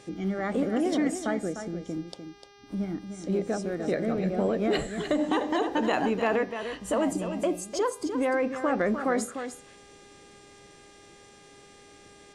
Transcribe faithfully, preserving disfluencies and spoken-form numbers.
can interact. It, Let's yeah, turn it sideways, sideways so we can, can yeah. yeah. So you got sort of, here, you pull it. Yeah. yeah. Would that be better? better? So it's, it's, it's just, just very clever. Of course,